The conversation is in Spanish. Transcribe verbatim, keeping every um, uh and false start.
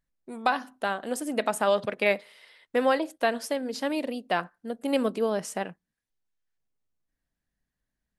Basta. No sé si te pasa a vos, porque me molesta, no sé, me- ya me irrita. No tiene motivo de ser.